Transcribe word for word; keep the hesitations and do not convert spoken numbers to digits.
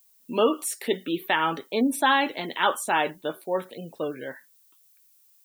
Moats could be found inside and outside the fourth enclosure.